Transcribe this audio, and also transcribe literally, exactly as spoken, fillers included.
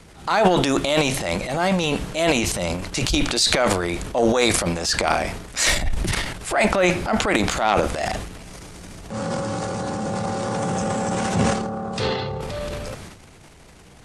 I will do anything, and I mean anything, to keep Discovery away from this guy. Frankly, I'm pretty proud of that.